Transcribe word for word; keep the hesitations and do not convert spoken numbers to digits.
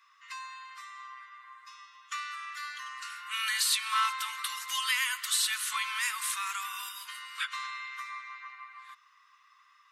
Nesse mar tão turbulento, cê foi meu farol.